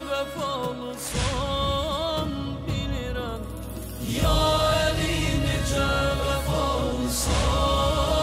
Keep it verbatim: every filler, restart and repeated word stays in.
Vefalı son bilirim ya.